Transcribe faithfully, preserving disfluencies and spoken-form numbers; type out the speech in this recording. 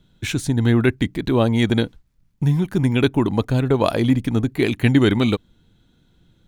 വിദേശ സിനിമയുടെ ടിക്കറ്റ് വാങ്ങിയതിന് നിങ്ങൾക്ക് നിങ്ങടെ കുടുംബക്കാരുടെ വായിലിരിക്കുന്നത് കേൾക്കേണ്ടി വരുമല്ലോ.